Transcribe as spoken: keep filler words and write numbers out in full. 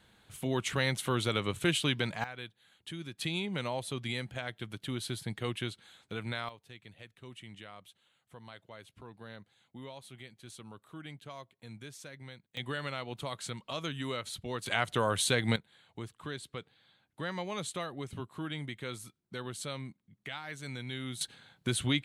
four transfers that have officially been added to the team, and also the impact of the two assistant coaches that have now taken head coaching jobs from Mike White's program. We will also get into some recruiting talk in this segment, and Graham and I will talk some other U F sports after our segment with Chris. But Graham, I want to start with recruiting because there were some guys in the news this week